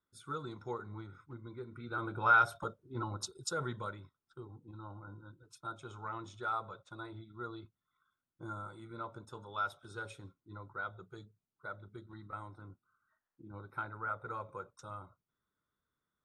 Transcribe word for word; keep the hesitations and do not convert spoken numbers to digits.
it's really important. We've we've been getting beat on the glass, but you know, it's it's everybody too. You know, and, and it's not just Round's job. But tonight he really, uh, even up until the last possession, you know, grabbed the big grabbed the big rebound and you know to kind of wrap it up. But uh,